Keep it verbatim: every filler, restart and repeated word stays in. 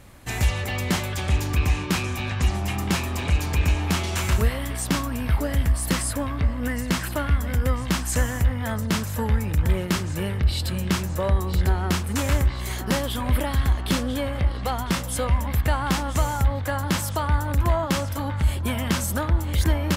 Łez moich łez tych słonych fal ocean twój nie mieści, bo na dnie leżą wraki nieba, co w kawałkach spadło tu nieznośnej